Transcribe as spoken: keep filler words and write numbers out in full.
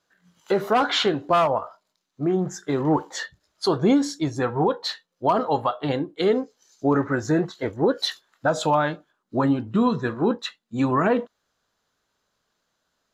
A fraction power means a root. So this is a root, one over n. N will represent a root. That's why when you do the root, you write